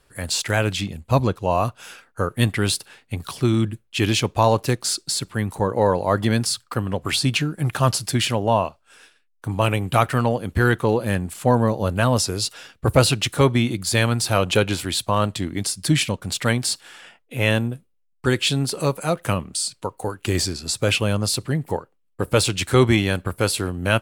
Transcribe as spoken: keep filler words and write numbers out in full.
and strategy in public law. Her interests include judicial politics, Supreme Court oral arguments, criminal procedure, and constitutional law. Combining doctrinal, empirical, and formal analysis, Professor Jacoby examines how judges respond to institutional constraints and predictions of outcomes for court cases, especially on the Supreme Court. Professor Jacoby and Professor Matthew